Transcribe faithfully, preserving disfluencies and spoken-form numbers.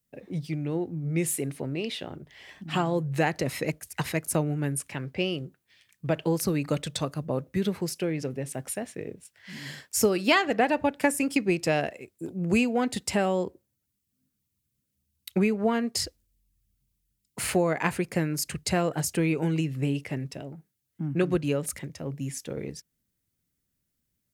you know, misinformation, how that affects affects a woman's campaign. But also we got to talk about beautiful stories of their successes. Mm. So yeah, the Dada Podcast Incubator, we want to tell, we want for Africans to tell a story only they can tell. Mm-hmm. Nobody else can tell these stories.